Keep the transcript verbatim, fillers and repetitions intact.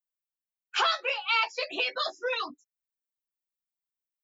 Hungry action, hippo fruit!